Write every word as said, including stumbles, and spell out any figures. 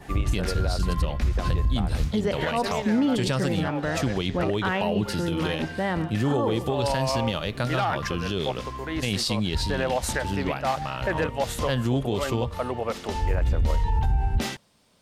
变成是那种很硬很硬的外套，就像是你去微波一个包子，对不对？你如果微波个三十秒，哎，刚刚好就热了，内心也是就是软的嘛。但如果说